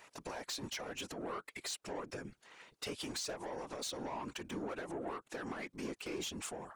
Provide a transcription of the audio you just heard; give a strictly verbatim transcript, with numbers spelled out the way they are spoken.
The blacks in charge of the work explored them, taking several of us along to do whatever work there might be occasion for.